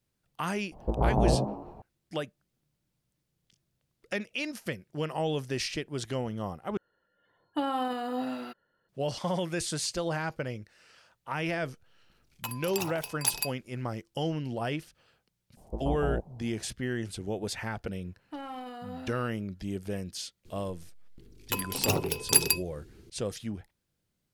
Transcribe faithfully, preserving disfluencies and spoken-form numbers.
I I was like an infant when all of this shit was going on. I was uh... While all of this is still happening, I have no reference point in my own life or the experience of what was happening uh... during the events of the Yugoslavian Civil War. So if you